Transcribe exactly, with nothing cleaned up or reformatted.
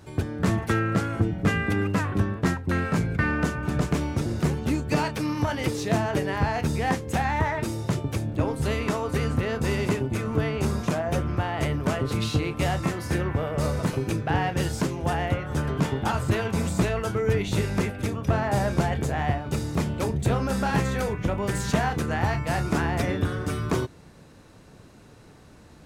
You got money, child, and I got time. Don't say yours is heavy if you ain't tried mine. Why don't you shake out your silver and buy me some wine? I'll sell you celebration if you'll buy my time. Don't tell me about your troubles, child, 'cause I got mine.